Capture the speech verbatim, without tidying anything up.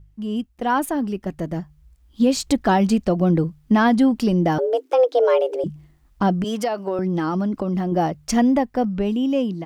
ಗಿ ತ್ರಾಸಾಗ್ಲಿಕತ್ತದ. ಎಷ್ಟ್ ಕಾಳ್ಜಿ ತೊಗೊಂಡು ನಾಜೂಕ್ಲಿಂದ ಬಿತ್ತಣಿಕೆ ಮಾಡಿದ್ವಿ, ಆ ಬೀಜಾಗೊಳ್ ನಾವನ್ಕೊಂಡ್ಹಂಗ ಛಂದಕ್ಕ ಬೆಳೀಲೇ ಇಲ್ಲ.